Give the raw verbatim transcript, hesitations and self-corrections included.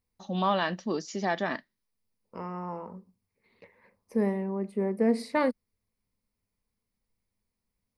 红猫蓝兔七侠传》。哦，对，我觉得上